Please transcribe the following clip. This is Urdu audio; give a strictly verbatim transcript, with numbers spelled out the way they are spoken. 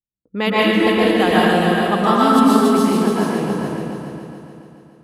میٹرک تک کی تعلیم مقامی اسکول سے